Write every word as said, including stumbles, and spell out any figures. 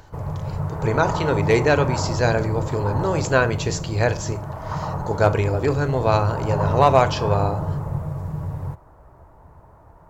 Popri Martinovi Dejdarovi si zahrali vo filme mnohí známi českí herci, ako Gabriela Vilhelmová, Jana Hlaváčová,